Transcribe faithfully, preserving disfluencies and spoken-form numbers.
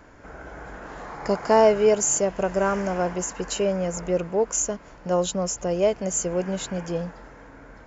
какая версия программного обеспечения сбербокса должно стоять на сегодняшний день